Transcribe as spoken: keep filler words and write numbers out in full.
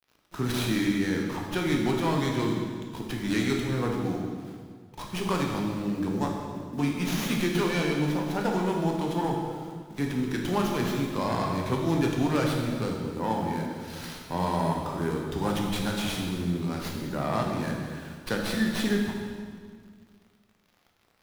그렇지. 예. 갑자기 멀쩡하게 저 갑자기 얘기가 통해가지고 커피숍까지 가는 경우가 뭐 있을 수 있겠죠. 예. 뭐 살다 보면 뭐 또 서로 이렇게 좀 이렇게 통할 수가 있으니까 예. 결국은 이제 도를 하시니까요. 예. 아 그래요. 도가 좀 지나치신 것 같습니다. 예. 자 칠칠